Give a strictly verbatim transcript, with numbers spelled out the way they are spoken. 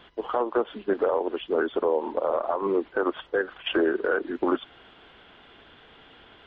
ხალხგასწრდილი აღნიშნა ის, რომ ამ თელ სპექტრში იგულისხმება